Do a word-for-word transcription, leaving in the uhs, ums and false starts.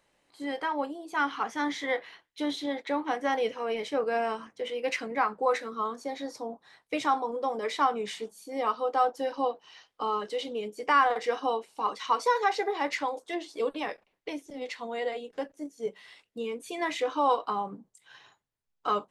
是，但我印象好像是就是《甄嬛传》里头也是有个就是一个成长过程，好像先是从非常懵懂的少女时期，然后到最后，呃，就是年纪大了之后，好好像她是不是还成就是有点类似于成为了一个自己年轻的时候，嗯、呃。呃